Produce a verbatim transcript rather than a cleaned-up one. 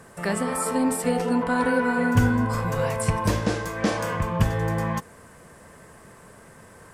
Сказать своим светлым порывом хватит.